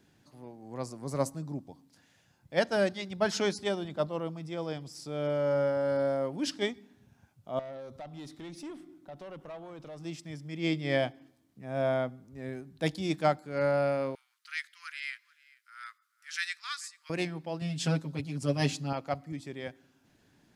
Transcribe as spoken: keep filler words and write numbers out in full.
в возрастных группах. Это небольшое исследование, которое мы делаем с вышкой. Там есть коллектив, который проводит различные измерения, такие как траектории движения глаз во время выполнения человеком каких-то задач на компьютере.